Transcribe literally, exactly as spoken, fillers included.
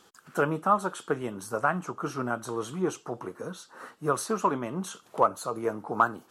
Tramitar els expedients de danys ocasionats a les vies públiques i els seus aliments quan se li encomani.